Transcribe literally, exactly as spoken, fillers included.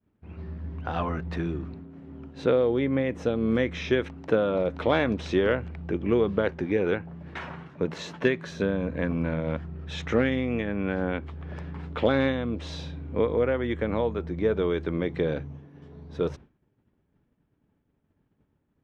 Hour two. So we made some makeshift uh, clamps here to glue it back together with sticks and, and uh, string and uh, clamps, whatever you can hold it together with to make a so it's